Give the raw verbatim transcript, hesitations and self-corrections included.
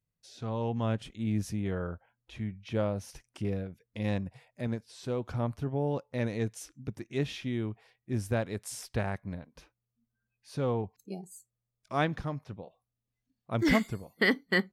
so much easier to just give in, and it's so comfortable, and it's but the issue is that it's stagnant. So yes, I'm comfortable. I'm comfortable.